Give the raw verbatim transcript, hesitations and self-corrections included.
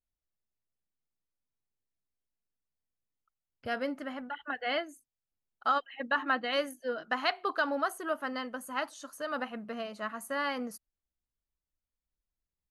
كبنت بحب احمد عز. اه بحب احمد عز، بحبه كممثل وفنان، بس حياته الشخصيه ما بحبهاش، انا حاساه ان